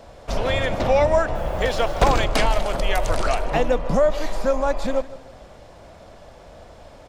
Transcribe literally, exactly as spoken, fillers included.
Leaning forward, his opponent got him with the uppercut. And the perfect selection of...